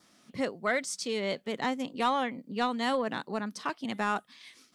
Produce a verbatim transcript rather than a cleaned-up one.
put words to it, but I think y'all are y'all know what I, what I'm talking about.